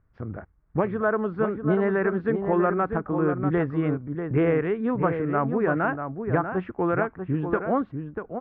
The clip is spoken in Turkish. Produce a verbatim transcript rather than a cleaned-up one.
Bacılarımızın, ninelerimizin kollarına takılı bileziğin değeri yılbaşından bu yana yaklaşık olarak yüzde on